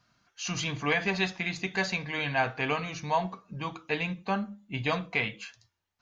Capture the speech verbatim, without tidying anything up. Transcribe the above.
Sus influencias estilísticas incluyen a Thelonious Monk, Duke Ellington y John Cage.